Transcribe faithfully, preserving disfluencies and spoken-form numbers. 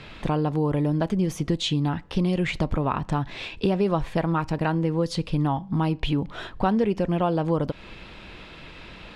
tra il lavoro e le ondate di ossitocina che ne ero uscita provata e avevo affermato a grande voce che no, mai più. Quando ritornerò al lavoro